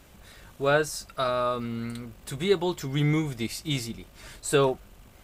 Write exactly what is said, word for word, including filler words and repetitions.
was um, to be able to remove this easily. So